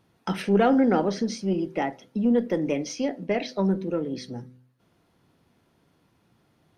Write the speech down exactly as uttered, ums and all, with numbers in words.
Aflorar una nova sensibilitat i una tendència vers el naturalisme.